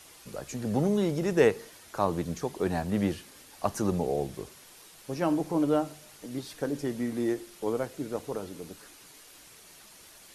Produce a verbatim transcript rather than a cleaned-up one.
Çünkü bununla ilgili de Calvert'in çok önemli bir atılımı oldu. Hocam bu konuda biz kalite birliği olarak bir rapor hazırladık.